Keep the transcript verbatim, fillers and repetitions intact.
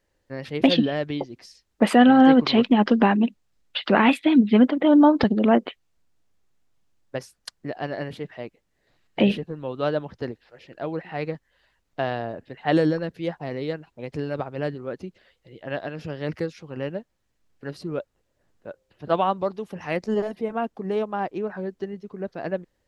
انا شايفها ماشي. اللي هي بيزكس. بس انا لو انا بتذاكر برضه. بتشايفني على طول بعمل، مش هتبقى عايز تعمل زي ما انت بتعمل مامتك دلوقتي؟ بس لا، انا انا شايف حاجه. انا ايه؟ شايف الموضوع ده مختلف عشان اول حاجه، آه في الحاله اللي انا فيها حاليا، الحاجات اللي انا بعملها دلوقتي، يعني انا انا شغال كذا شغلانه في نفس الوقت. ف- فطبعا برضو في الحاجات اللي انا فيها مع الكليه ومع ايه والحاجات التانية دي كلها، فانا